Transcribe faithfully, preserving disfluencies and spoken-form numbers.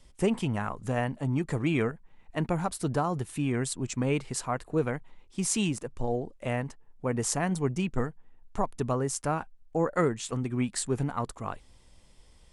Thinking out, then, a new career, and perhaps to dull the fears which made his heart quiver, he seized a pole and, where the sands were deeper, propped the ballista or urged on the Greeks with an outcry.